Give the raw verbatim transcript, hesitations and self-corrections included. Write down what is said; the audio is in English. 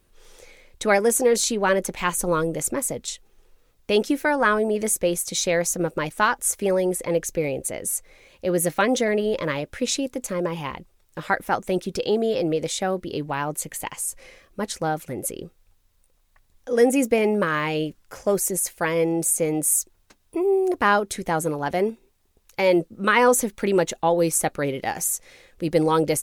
To our listeners, she wanted to pass along this message. Thank you for allowing me the space to share some of my thoughts, feelings, and experiences. It was a fun journey, and I appreciate the time I had. A heartfelt thank you to Amy, and may the show be a wild success. Much love, Lindsay. Lindsay's been my closest friend since mm, about two thousand eleven, and miles have pretty much always separated us. We've been long distance